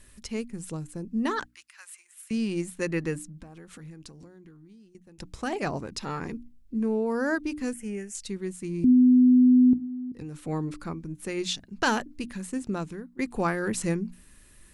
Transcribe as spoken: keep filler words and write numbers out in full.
take his lesson, not because he sees that it is better for him to learn to read than to play all the time, nor because he is to receive in the form of compensation, but because his mother requires him